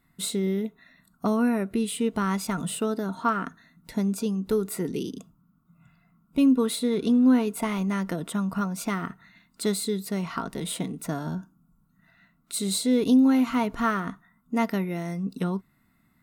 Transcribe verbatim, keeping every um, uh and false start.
时，偶尔必须把想说的话吞进肚子里，并不是因为在那个状况下这是最好的选择，只是因为害怕那个人有